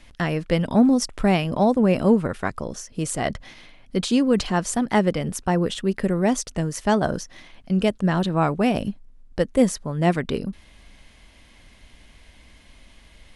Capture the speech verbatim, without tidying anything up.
"I have been almost praying all the way over, Freckles," he said, "that you would have some evidence by which we could arrest those fellows and get them out of our way, but this will never do."